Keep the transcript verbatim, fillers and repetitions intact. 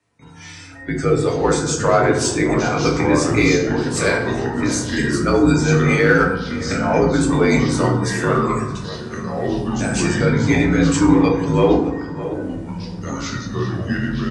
Because the horse's stride is sticking out. Look at his head, where it's at. His, his nose is in the air, and all of his weight is on his front end. Now she's going to get him into a low.